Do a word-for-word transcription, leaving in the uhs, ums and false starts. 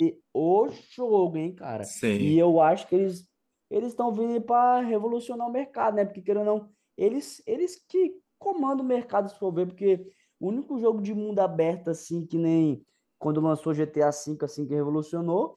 ser o jogo, hein, cara? Sim. E eu acho que eles eles estão vindo para revolucionar o mercado, né? Porque, querendo ou não, eles, eles que comandam o mercado, se for ver, porque o único jogo de mundo aberto, assim, que nem quando lançou G T A cinco, assim, que revolucionou,